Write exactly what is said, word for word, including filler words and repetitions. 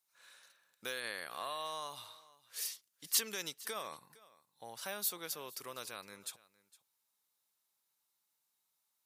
네, 아, 이쯤 되니까 어, 사연 속에서 드러나지 않은 정...